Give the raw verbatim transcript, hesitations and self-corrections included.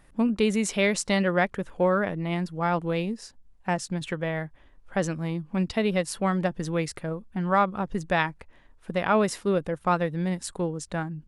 "Won't Daisy's hair stand erect with horror at Nan's wild ways?" asked Mister Bear, presently, when Teddy had swarmed up his waistcoat, and Rob up his back, for they always flew at their father the minute school was done.